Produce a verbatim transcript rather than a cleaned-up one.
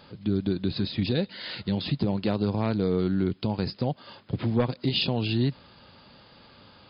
de, de, de ce sujet. Et ensuite, on gardera le, le temps restant pour pouvoir échanger